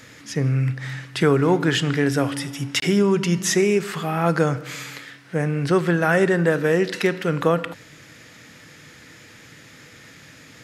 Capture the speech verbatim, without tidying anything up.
Im Theologischen gilt es auch die Theodizee-Frage. Wenn so viel Leid in der Welt gibt und Gott